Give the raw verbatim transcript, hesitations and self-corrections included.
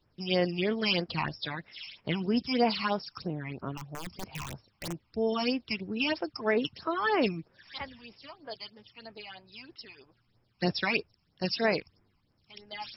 in near Lancaster, and we did a house clearing on a haunted house, and boy, did we have a great time. And we filmed it, and it's going to be on YouTube. That's right. That's right. And that's